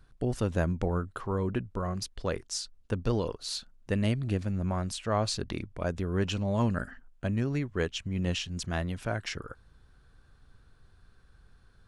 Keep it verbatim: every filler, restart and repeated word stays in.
Both of them bore corroded bronze plates, the Billows, the name given the monstrosity by the original owner, a newly rich munitions manufacturer.